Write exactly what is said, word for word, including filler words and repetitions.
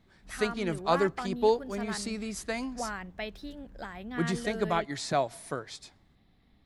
thinking of other people when you see these things? Would you think about yourself first?